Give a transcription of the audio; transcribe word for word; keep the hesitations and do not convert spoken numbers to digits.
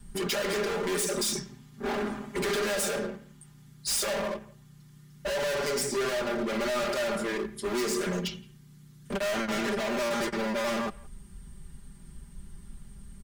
faut try to obey something. You get what I say? So, all my things stay around and I'm not have time for, for waste energy. You know what I mean? If I'm not living on